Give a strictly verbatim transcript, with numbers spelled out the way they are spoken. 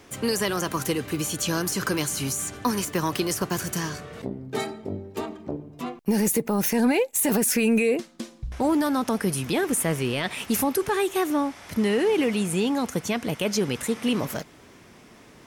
Nous allons apporter le Plubiscitium sur Commercius, en espérant qu'il ne soit pas trop tard. Ne restez pas enfermés, ça va swinguer. On n'en entend que du bien, vous savez, hein. Ils font tout pareil qu'avant. Pneus et le leasing, entretien, plaquettes, géométrie, clim, enfin.